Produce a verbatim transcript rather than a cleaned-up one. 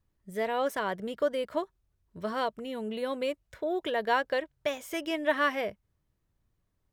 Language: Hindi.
ज़रा उस आदमी को देखो। वह अपनी उंगलियों में थूक लगाकर पैसे गिन रहा है।